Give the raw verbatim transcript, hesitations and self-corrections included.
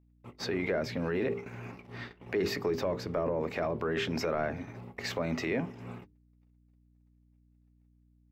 so you guys can read it. Basically talks about all the calibrations that I explained to you.